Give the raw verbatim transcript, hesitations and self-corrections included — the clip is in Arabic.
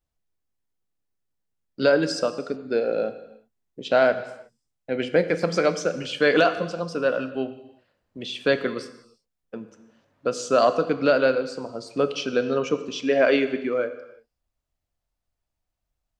لا لسه اعتقد، آه، مش عارف. هي مش فاكر خمسة خمسة، مش فاكر. لا خمسة خمسة ده الألبوم. مش فاكر بس. انت. بس اعتقد لا لا لا، لسه ما حصلتش لان انا ما شفتش ليها اي فيديوهات.